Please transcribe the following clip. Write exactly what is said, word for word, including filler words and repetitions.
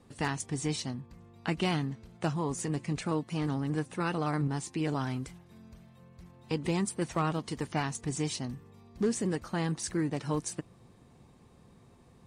Fast position. Again, the holes in the control panel and the throttle arm must be aligned. Advance the throttle to the fast position. Loosen the clamp screw that holds the